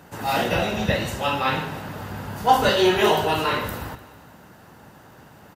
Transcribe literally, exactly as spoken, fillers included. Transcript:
Uh, you're telling me that it's one line. What's the area of one line?